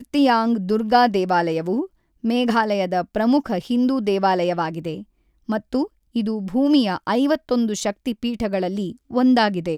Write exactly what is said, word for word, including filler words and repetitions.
ಪರ್ತಿಯಾಂಗ್ ದುರ್ಗಾ ದೇವಾಲಯವು ಮೇಘಾಲಯದ ಪ್ರಮುಖ ಹಿಂದೂ ದೇವಾಲಯವಾಗಿದೆ ಮತ್ತು ಇದು ಭೂಮಿಯ ಐವತ್ತೊಂದು ಶಕ್ತಿ ಪೀಠಗಳಲ್ಲಿ ಒಂದಾಗಿದೆ.